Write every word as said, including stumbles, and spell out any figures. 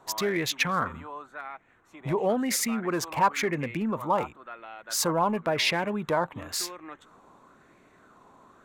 mysterious charm. You only see what is captured in the beam of light, surrounded by shadowy darkness.